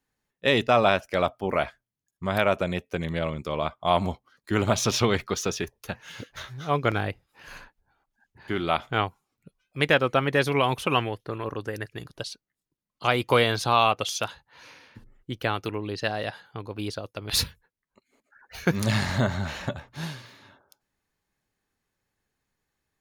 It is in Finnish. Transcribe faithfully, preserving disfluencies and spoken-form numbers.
ei tällä hetkellä pure. Mä herätän itteni mieluummin tuolla aamu kylmässä suihkussa sitten. Onko näin? Kyllä. Joo. Mitä, tota, miten sulla, onko sulla muuttunut rutiinit niin kuin tässä aikojen saatossa? Ikä on tullut lisää ja onko viisautta myös?